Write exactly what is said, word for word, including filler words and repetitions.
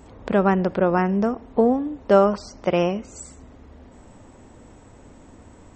Probando, probando. Un, dos, tres.